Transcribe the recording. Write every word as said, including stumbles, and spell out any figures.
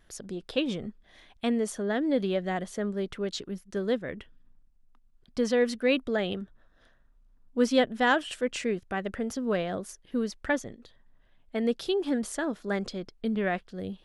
of the occasion, and the solemnity of that assembly to which it was delivered, deserves great blame, was yet vouched for truth by the Prince of Wales, who was present, and the king himself lent it indirectly